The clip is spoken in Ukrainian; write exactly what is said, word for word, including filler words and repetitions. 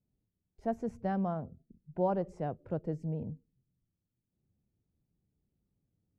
Ця система бореться проти змін.